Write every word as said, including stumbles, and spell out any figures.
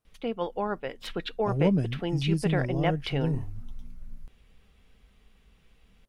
stable orbits which orbit between Jupiter and Neptune. Moon.